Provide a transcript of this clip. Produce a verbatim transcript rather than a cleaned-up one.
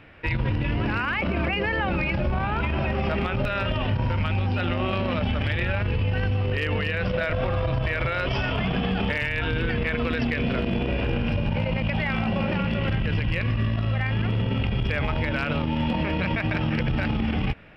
Ay, siempre dicen lo mismo. Samantha, te mando un saludo hasta Mérida y voy a estar por tus tierras el miércoles que entra. ¿Y dile que te llama? ¿Cómo se llama tu brano? ¿Que sé quién? ¿Tu brano? Se llama Gerardo.